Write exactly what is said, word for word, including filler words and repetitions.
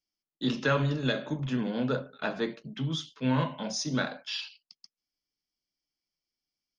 Il termine la Coupe du monde avec douze points en six matchs.